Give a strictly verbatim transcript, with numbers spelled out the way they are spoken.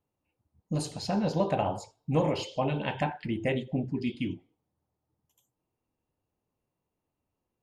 Les façanes laterals no responen a cap criteri compositiu.